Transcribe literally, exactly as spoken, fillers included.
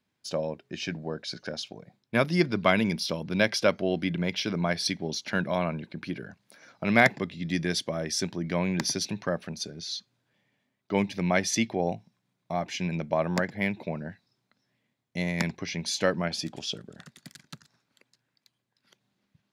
installed, it should work successfully. Now that you have the binding installed, the next step will be to make sure that MySQL is turned on on your computer. On a MacBook, you can do this by simply going to System Preferences, going to the MySQL option in the bottom right hand corner, and pushing Start MySQL Server.